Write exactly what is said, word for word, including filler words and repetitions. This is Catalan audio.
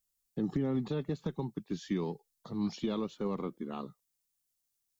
En finalitzar aquesta competició anuncià la seva retirada.